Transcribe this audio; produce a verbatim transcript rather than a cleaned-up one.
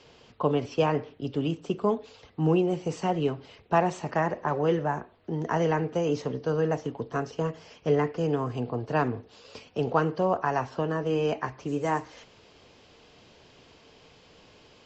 comercial y turístico muy necesario para sacar a Huelva adelante y sobre todo en las circunstancias en las que nos encontramos. En cuanto a la zona de actividad